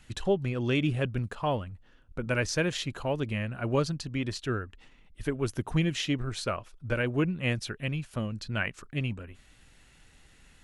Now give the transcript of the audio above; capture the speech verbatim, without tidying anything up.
He told me a lady had been calling, but that I said if she called again, I wasn't to be disturbed. If it was the Queen of Sheba herself, that I wouldn't answer any phone tonight for anybody.